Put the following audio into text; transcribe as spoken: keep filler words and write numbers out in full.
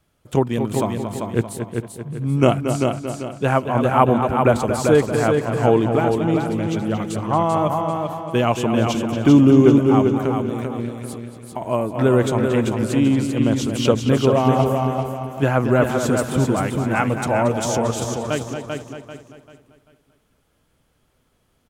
toward the end of the song. It's, it's, it's nuts. nuts. They have on the album Blessed of the Sick, they have Unholy Blasphemies, they mention Yog-Sothoth, they also mention Cthulhu in the album uh, lyrics on the Angel Disease, they mention Shub-Niggurath, they have references to like Namatar, the source. Like,